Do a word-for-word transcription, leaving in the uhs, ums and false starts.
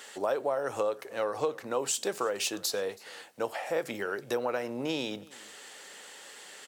light wire hook, or hook no stiffer, I should say, no heavier than what I need